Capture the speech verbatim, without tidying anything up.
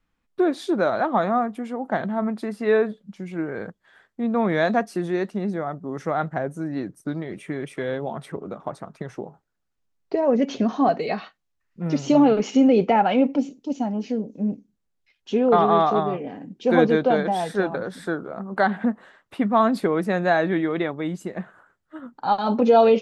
对，是的，那好像就是我感觉他们这些就是运动员，他其实也挺喜欢，比如说安排自己子女去学网球的，好像听说。对啊，我觉得挺好的呀，就希望嗯嗯，有新的一代吧，因为不不想就是嗯，只有啊就是这个啊啊，人之后就对对对，断代这是的，样子是的，我感觉乒乓球现在就有点危险。啊，不知道为